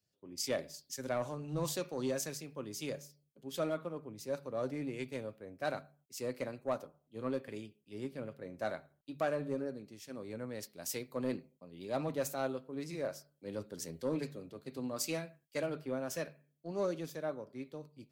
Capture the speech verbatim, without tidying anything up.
policiales. Ese trabajo no se podía hacer sin policías. Me puse a hablar con los policías por audio y le dije que me los presentara. Decía que eran cuatro. Yo no le creí. Le dije que me los presentara. Y para el viernes veintiocho de noviembre me desplacé con él. Cuando llegamos ya estaban los policías. Me los presentó y les preguntó qué turno hacían, qué era lo que iban a hacer. Uno de ellos era gordito y